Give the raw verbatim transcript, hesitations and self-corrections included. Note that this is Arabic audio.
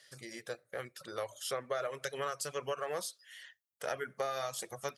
جديدة، فهمت؟ لو خصوصا بقى لو انت كمان هتسافر برا مصر، تقابل بقى ثقافات